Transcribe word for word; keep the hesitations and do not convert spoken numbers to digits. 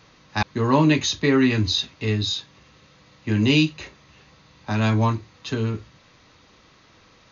Uh, your own experience is unique, and I want to